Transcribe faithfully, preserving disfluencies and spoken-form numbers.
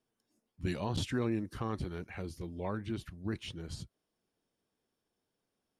The Australian continent has the largest richness